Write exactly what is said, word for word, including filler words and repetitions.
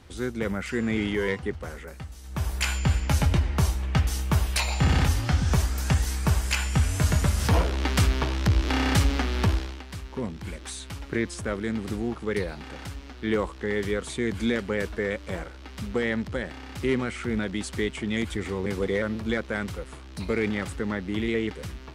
для машины и ее экипажа. Комплекс представлен в двух вариантах. Легкая версия для бэ тэ эр, бэ эм пэ и машин обеспечения, тяжелый вариант для танков, бронеавтомобилей и т.д.